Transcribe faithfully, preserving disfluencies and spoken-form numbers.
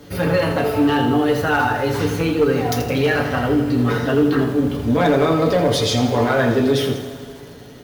Ferrer hasta el final, ¿no? Esa, ese sello de, de pelear hasta, la última, hasta el último punto. Bueno, no, no tengo obsesión por nada, intento disfrutar.